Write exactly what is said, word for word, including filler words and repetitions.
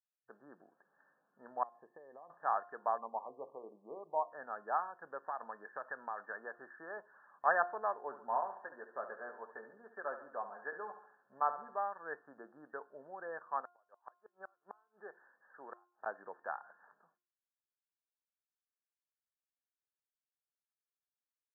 بی بود. این مؤسسه اعلام کرد که برنامه‌های خیریه با عنایت به فرمایشات مرجعیت شیعه آیت الله العظما سید صادق حسینی شیرازی دامنجلو مبنی بر رسیدگی به امور خانواده‌های نیازمند صورت پذیرفته است.